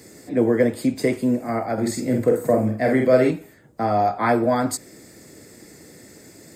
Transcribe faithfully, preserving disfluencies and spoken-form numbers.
You know, we're going to keep taking, uh, obviously, input from everybody. Uh, I want